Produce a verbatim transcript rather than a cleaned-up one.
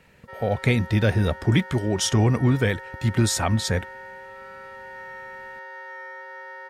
organ, det der hedder Politbureauets stående udvalg, de er blevet sammensat